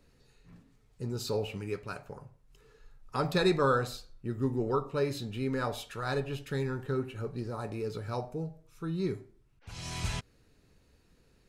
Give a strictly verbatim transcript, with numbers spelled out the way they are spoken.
in the social media platform. I'm Teddy Burris, your Google Workplace and Gmail strategist, trainer, and coach. I hope these ideas are helpful for you.